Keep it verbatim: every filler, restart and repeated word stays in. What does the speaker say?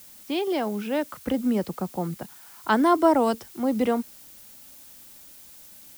деле уже к предмету какому-то. А наоборот, мы берем